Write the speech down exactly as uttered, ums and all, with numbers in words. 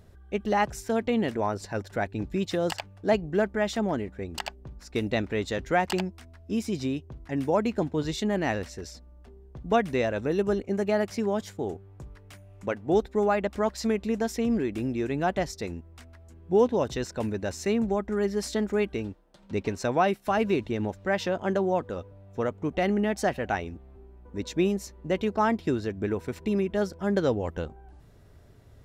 It lacks certain advanced health tracking features like blood pressure monitoring, skin temperature tracking, E C G, and body composition analysis. But they are available in the Galaxy Watch four. But both provide approximately the same reading during our testing. Both watches come with the same water-resistant rating. They can survive five A T M of pressure underwater for up to ten minutes at a time, which means that you can't use it below fifty meters under the water.